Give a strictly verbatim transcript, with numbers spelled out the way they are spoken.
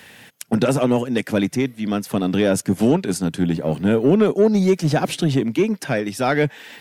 Und das auch noch in der Qualität, wie man es von Andreas gewohnt ist natürlich auch, ne? Ohne, ohne jegliche Abstriche. Im Gegenteil, ich sage,